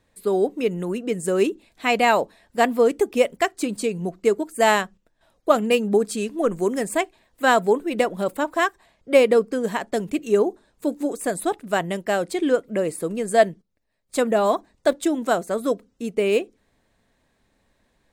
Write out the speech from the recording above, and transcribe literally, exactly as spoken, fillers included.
số miền núi biên giới, hải đảo gắn với thực hiện các chương trình mục tiêu quốc gia. Quảng Ninh bố trí nguồn vốn ngân sách và vốn huy động hợp pháp khác để đầu tư hạ tầng thiết yếu, phục vụ sản xuất và nâng cao chất lượng đời sống nhân dân. Trong đó, tập trung vào giáo dục, y tế.